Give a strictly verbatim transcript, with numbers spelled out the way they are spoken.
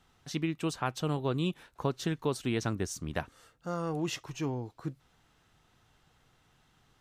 사십일조 사천억 원이 거칠 것으로 예상됐습니다. 아, 오십구조. 그